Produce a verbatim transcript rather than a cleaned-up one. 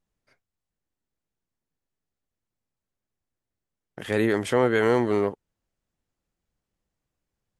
غريب، مش هما بيعملوا بالنو...